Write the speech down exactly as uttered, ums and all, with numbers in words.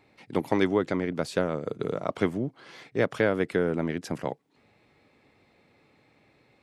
Et donc rendez-vous avec la mairie de Bastia euh, après vous et après avec euh, la mairie de Saint-Florent.